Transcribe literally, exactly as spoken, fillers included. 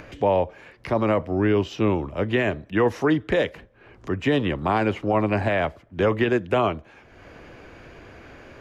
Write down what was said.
ball coming up real soon. Again, your free pick, Virginia, minus one and a half. They'll get it done.